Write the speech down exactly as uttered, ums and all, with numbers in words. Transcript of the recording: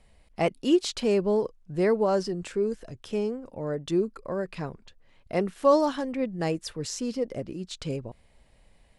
At each table there was in truth a king or a duke or a count, and full a hundred knights were seated at each table.